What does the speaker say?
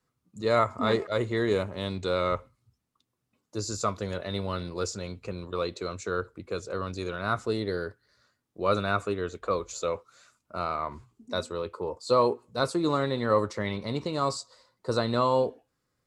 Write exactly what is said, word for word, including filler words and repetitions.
Yeah, I, I hear you. And uh, this is something that anyone listening can relate to, I'm sure, because everyone's either an athlete or was an athlete or is a coach. So um, that's really cool. So that's what you learned in your overtraining. Anything else? Because I know